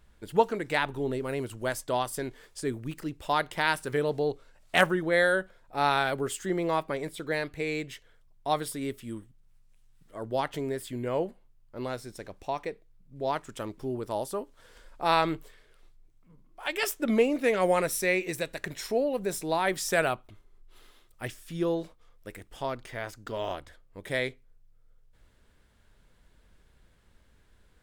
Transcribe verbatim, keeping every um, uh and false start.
Welcome to Gabagool Nate. My name is Wes Dawson. It's a weekly podcast available everywhere. Uh, we're streaming off my Instagram page. Obviously, if you are watching this, you know, unless it's like a pocket watch, which I'm cool with also. Um, I guess the main thing I want to say is that the control of this live setup, I feel like a podcast god, okay?